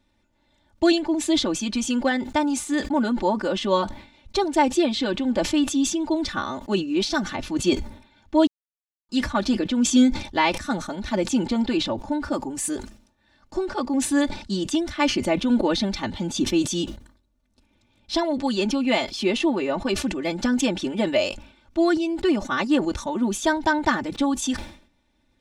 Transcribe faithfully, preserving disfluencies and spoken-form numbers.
波音公司首席执行官丹尼斯·穆伦伯格说，正在建设中的飞机新工厂位于上海附近，波音依靠这个中心来抗衡它的竞争对手空客公司。空客公司已经开始在中国生产喷气飞机。商务部研究院学术委员会副主任张建平认为，波音对华业务投入相当大的周期。